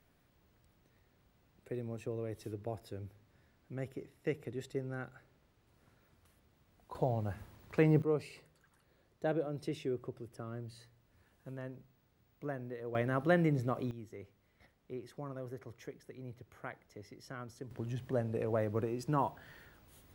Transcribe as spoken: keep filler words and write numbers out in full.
pretty much all the way to the bottom, and make it thicker just in that corner. Clean your brush, dab it on tissue a couple of times, and then blend it away. Now blending is not easy. It's one of those little tricks that you need to practice. It sounds simple, just blend it away, but it's not.